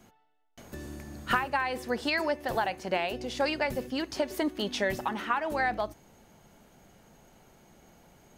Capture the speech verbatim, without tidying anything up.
Hi guys, we're here with Fitletic today to show you guys a few tips and features on how to wear a belt